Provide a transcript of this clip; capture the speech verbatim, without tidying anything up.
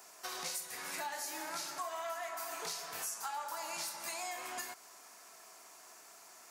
It's because you're a boy. It's always been.